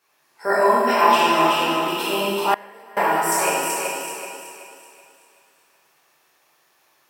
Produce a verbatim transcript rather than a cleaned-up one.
Her own patronage became part of the state.